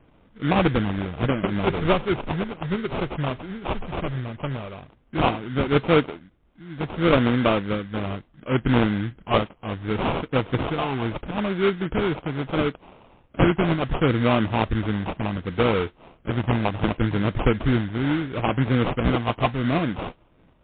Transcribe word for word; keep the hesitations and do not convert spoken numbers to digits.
It might have been a year. I don't remember. Das ist, sind it six months? Is it six or seven months? Something like that. Yeah, that's what, that's what I mean by the, the opening of, of this of the show was kind of just because it's like everything in episode one happens in the span of a day. Everything that happens in episode two happens in the span of a couple of months.